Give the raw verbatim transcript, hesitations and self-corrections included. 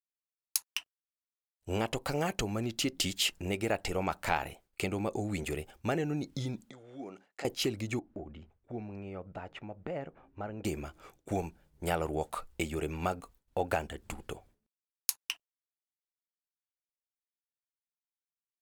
Ng'ato ka ng'ato manitie tich nigi ratiro makare kendo ma owinjore maneno ni in iwuon kaachiel gi joodi kuom ng'iyo dhach maber mar ngima kuom nyalruok e yore mag oganda duto.